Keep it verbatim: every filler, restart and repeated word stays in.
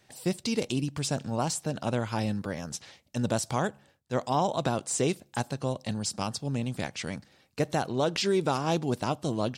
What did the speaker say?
fifty to eighty percent less than other high-end brands. And the best part? They're all about safe, ethical, and responsible manufacturing. Get that luxury vibe without the luxury